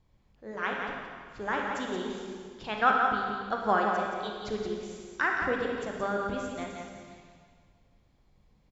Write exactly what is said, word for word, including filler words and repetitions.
Like flight delays cannot be avoided in today's unpredictable business.